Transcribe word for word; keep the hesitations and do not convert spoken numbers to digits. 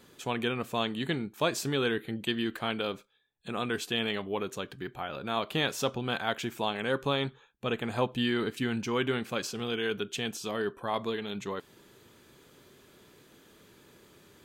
just want to get into flying, you can, Flight Simulator can give you kind of an understanding of what it's like to be a pilot. Now, it can't supplement actually flying an airplane, but it can help you. If you enjoy doing Flight Simulator, the chances are you're probably going to enjoy